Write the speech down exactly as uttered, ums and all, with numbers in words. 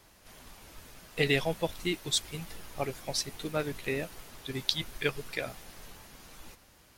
Elle est remportée au sprint par le Français Thomas Voeckler de l'équipe Europcar.